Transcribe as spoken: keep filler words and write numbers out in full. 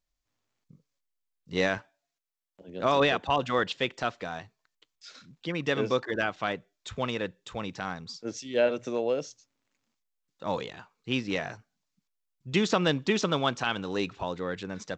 Yeah. Oh yeah, Paul George, fake tough guy. Give me Devin Booker that fight twenty to twenty times. Is he added to the list? Oh yeah, he's yeah. Do something, do something one time in the league, Paul George, and then step